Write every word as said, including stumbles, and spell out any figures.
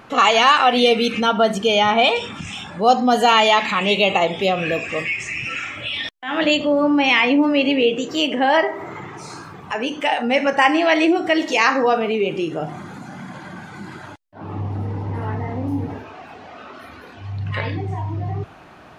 खाया और ये भी इतना बच गया है। बहुत मज़ा आया खाने के टाइम पे हम लोग को। अस्सलाम वालेकुम, मैं आई हूँ मेरी बेटी के घर। अभी क, मैं बताने वाली हूँ कल क्या हुआ मेरी बेटी को।